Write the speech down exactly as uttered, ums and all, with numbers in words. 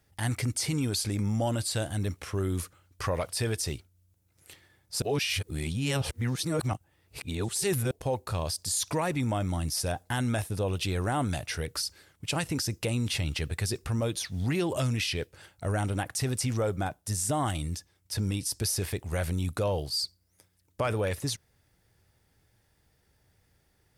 and continuously monitor and improve productivity. So the podcast describing my mindset and methodology around metrics, which I think is a game changer because it promotes real ownership around an activity roadmap designed to meet specific revenue goals. By the way, if this